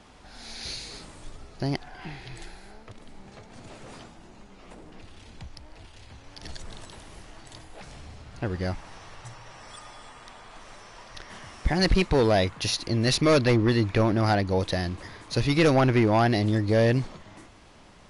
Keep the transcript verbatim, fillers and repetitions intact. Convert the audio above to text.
Dang it. There we go. Apparently people, like, just in this mode, they really don't know how to goaltend. So if you get a one v one and you're good,